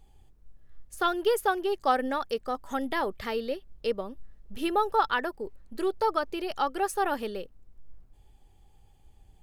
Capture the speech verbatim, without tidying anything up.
ସଙ୍ଗେ ସଙ୍ଗେ କର୍ଣ୍ଣ ଏକ ଖଣ୍ଡା ଉଠାଇଲେ ଏବଂ ଭୀମଙ୍କ ଆଡ଼କୁ ଦ୍ରୁତଗତିରେ ଅଗ୍ରସର ହେଲେ ।